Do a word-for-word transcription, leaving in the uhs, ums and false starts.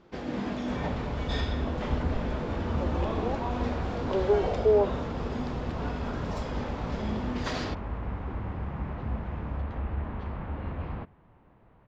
Глухо.